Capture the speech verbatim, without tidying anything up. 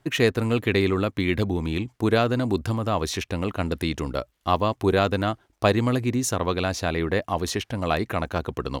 ക്ഷേത്രങ്ങൾക്കിടയിലുള്ള പീഠഭൂമിയിൽ പുരാതന ബുദ്ധമത അവശിഷ്ടങ്ങൾ കണ്ടെത്തിയിട്ടുണ്ട്, അവ പുരാതന പരിമളഗിരി സർവകലാശാലയുടെ അവശിഷ്ടങ്ങളായി കണക്കാക്കപ്പെടുന്നു.